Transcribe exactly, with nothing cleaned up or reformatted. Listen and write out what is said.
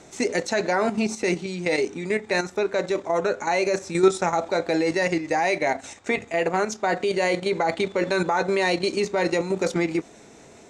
से अच्छा गांव ही सही है। यूनिट ट्रांसफ़र का जब ऑर्डर आएगा सीओ साहब का कलेजा हिल जाएगा। फिर एडवांस पार्टी जाएगी, बाकी पलटन बाद में आएगी। इस बार जम्मू कश्मीर की